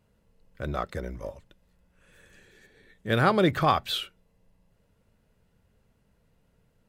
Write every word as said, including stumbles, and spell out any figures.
and not get involved. And how many cops